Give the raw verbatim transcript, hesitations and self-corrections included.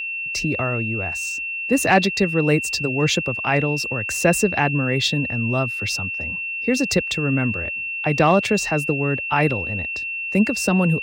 T R O U S. This adjective relates to the worship of idols or excessive admiration and love for something. Here's a tip to remember it. Idolatrous has the word idol in it. Think of someone who